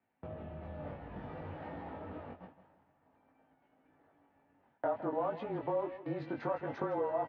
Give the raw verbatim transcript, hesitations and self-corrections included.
After launching your boat, ease the truck and trailer off